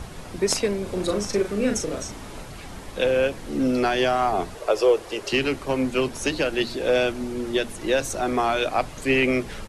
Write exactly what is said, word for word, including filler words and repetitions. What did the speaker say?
ein bisschen umsonst telefonieren zu lassen? Äh, naja, also die Telekom wird sicherlich ähm, jetzt erst einmal abwägen,